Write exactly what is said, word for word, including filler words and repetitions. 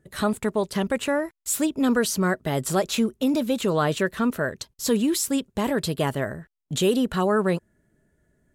Comfortable temperature? Sleep Number Smart Beds let you individualize your comfort so you sleep better together. J D Power ranks